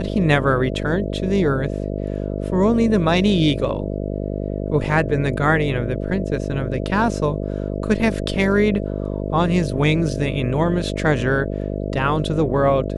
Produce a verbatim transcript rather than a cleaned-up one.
he never returned to the earth, for only the mighty eagle, who had been the guardian of the princess and of the castle, could have carried on his wings the enormous treasure down to the world